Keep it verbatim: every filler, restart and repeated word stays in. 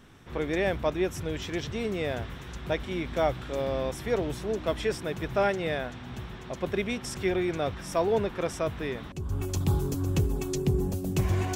Проверяем подведомственные учреждения, такие как э, сфера услуг, общественное питание, потребительский рынок, салоны красоты.